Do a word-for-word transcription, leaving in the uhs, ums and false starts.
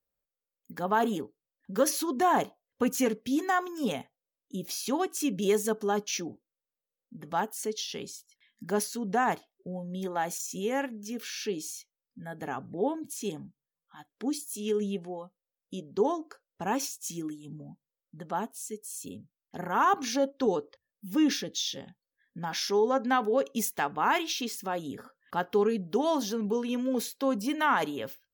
Говорил: «Государь, потерпи на мне, и все тебе заплачу». двадцать шесть. Государь, умилосердившись над рабом тем, отпустил его, и долг простил ему. двадцать семь. Раб же тот, вышедший, нашел одного из товарищей своих, который должен был ему сто динариев,